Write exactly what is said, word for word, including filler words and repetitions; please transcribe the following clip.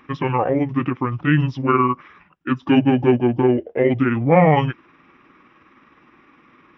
focus on all of the different things where it's go, go, go, go, go all day long.